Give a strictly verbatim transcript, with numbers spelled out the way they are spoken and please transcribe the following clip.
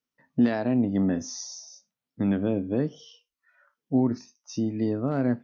Leɛra n gma-s n baba-k ur tettiliḍ ara fell-as.